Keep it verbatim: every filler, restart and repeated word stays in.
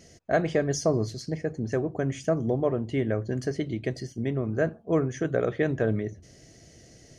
Amek armi tessawḍeḍ s usnek tatemta akk annect-a d lumuṛ n tilawt, d nettat i d-yekkan d tisselmin n umdan, ur ncudd ara kra n termit.